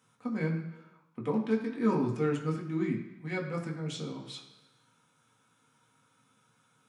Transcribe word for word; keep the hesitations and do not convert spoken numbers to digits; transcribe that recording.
Come in, but don't take it ill if there is nothing to eat. We have nothing ourselves."